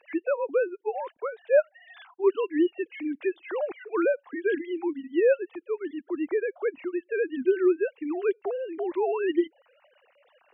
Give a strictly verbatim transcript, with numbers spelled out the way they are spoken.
suite à mauvaise banque point F R. Aujourd'hui, c'est une question sur la plus-value immobilière et c'est Aurélie Polygalacouane, juriste à la ville de Lozère qui nous répond. Bonjour Aurélie.